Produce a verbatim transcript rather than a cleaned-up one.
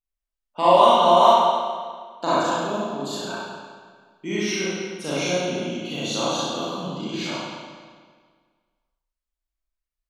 好啊，好啊！大家欢呼起来。于是，在山顶一片小小的空地上，